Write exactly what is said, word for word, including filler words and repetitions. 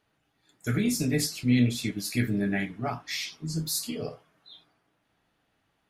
The reason this community was given the name Rush is obscure.